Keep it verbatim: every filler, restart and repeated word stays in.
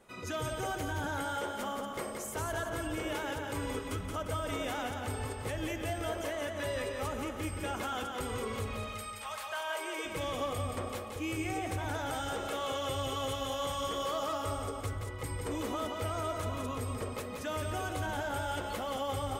जगन्नाथ सारा दुनिया दुख दरिया हेली देल जेबे कहबी कहा हटाइब किए हाथ कुह प्रभु जगन्नाथ।